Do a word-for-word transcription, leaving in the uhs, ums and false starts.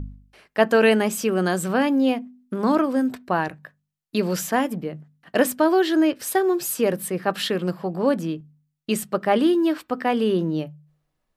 которая носила название Норленд-парк, и в усадьбе, расположенной в самом сердце их обширных угодий, из поколения в поколение